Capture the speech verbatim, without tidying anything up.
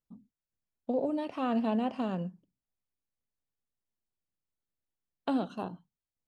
โอ้โอ้น่าทานค่ะน่าทานอ่าค่ะ